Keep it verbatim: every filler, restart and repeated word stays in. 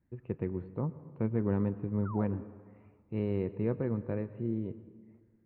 Es que te gustó, entonces seguramente es muy buena. Eh, te iba a preguntar es si